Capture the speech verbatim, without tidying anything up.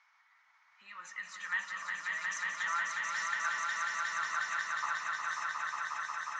He was instrumental in